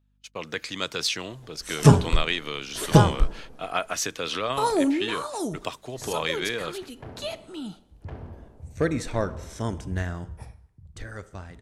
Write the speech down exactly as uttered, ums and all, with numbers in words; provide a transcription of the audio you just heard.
Je parle d'acclimatation, parce que quand on arrive justement euh, à, à cet âge-là, oh, et puis no. euh, le parcours pour Someone's arriver à... Freddy's heart thumped now, terrified.